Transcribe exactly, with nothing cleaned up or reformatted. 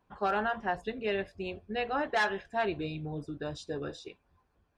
همکارانم تصمیم گرفتیم نگاه دقیق تری به این موضوع داشته باشیم.